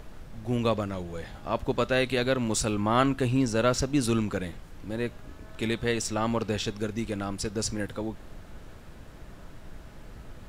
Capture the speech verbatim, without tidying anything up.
गूंगा बना हुआ है। आपको पता है कि अगर मुसलमान कहीं ज़रा सा भी जुल्म करें, मेरे क्लिप है इस्लाम और दहशतगर्दी के नाम से दस मिनट का, वो